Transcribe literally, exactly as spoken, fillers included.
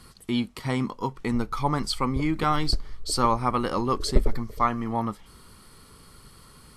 he came up in the comments from you guys, so I'll have a little look, see if I can find me one of